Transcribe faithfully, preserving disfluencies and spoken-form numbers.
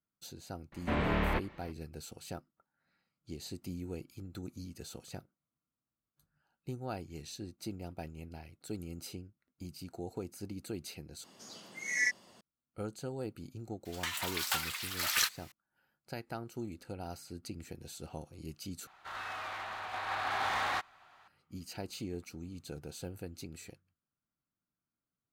史上第一位非白人的首相，也是第一位印度裔的首相。另外也是近两百年来最年轻以及国会资历最浅的首相。而这位比英国国王还有钱的新任首相，在当初与特拉斯竞选的时候也祭出以柴契尔主义者的身份竞选。